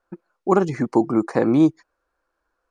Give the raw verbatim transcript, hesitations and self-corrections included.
oder die Hypoglykämie.